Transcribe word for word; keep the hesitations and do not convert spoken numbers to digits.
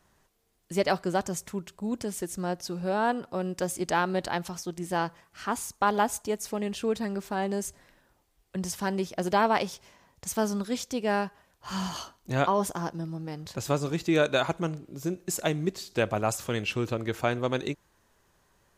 sie hat auch gesagt, das tut gut, das jetzt mal zu hören und dass ihr damit einfach so dieser Hassballast jetzt von den Schultern gefallen ist. Und das fand ich, also da war ich, das war so ein richtiger oh, ja, Ausatmen-Moment. Das war so ein richtiger, da hat man, sind, ist einem mit der Ballast von den Schultern gefallen, weil man